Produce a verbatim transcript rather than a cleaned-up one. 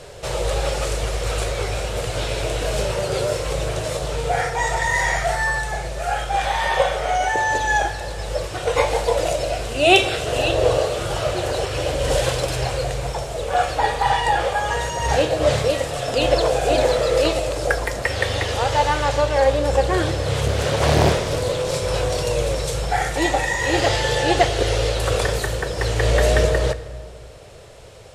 Ida, Ida, Ida.